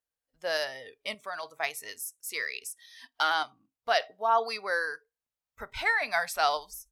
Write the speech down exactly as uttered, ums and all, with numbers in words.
the Infernal Devices series. Um, but while we were preparing ourselves